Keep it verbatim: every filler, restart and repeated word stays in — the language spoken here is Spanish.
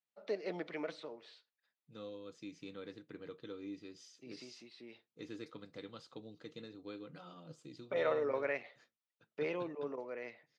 Te- En mi primer Souls. No, sí, sí, no eres el primero que lo dices. Sí, sí, sí, Es, sí. ese es el comentario más común que tiene ese juego. No, estoy Pero lo sufriendo. logré, pero lo logré.